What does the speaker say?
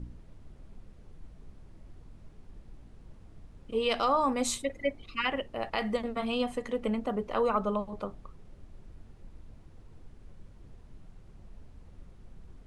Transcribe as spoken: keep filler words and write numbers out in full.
هي اه مش فكرة حرق قد ما هي فكرة ان انت بتقوي عضلاتك.